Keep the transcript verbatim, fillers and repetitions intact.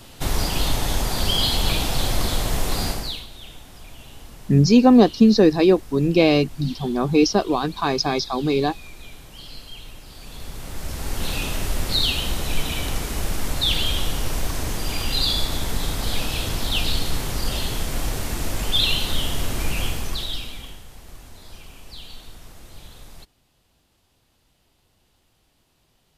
唔知今日天瑞體育館嘅兒童遊戲室玩派晒籌未呢？